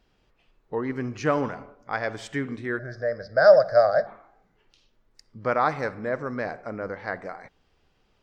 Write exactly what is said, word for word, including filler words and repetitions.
or even Jonah. I have a student here whose name is Malachi, but I have never met another Haggai.